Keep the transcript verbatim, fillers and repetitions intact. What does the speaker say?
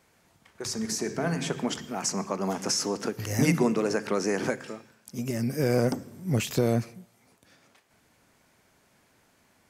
Köszönjük szépen, és akkor most Lászlónak adom át a szót, hogy igen. Mit gondol ezekről az érvekről? Igen, most